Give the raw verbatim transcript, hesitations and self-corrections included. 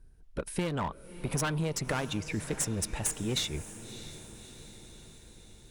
But fear not, because I'm here to guide you through fixing this pesky issue.